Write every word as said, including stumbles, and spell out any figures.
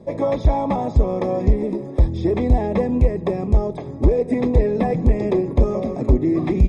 Echo Shama Sorohi, Shebina them get them out, waiting they like me to talk. I go delete.